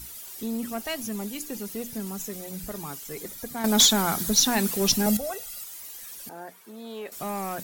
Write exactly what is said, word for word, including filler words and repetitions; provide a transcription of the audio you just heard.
и не хватает взаимодействия со средствами массовой информации. Это такая наша большая эн ка о-шная боль. И